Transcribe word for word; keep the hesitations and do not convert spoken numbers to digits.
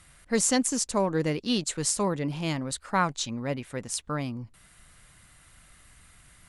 Her senses told her that each, with sword in hand, was crouching ready for the spring.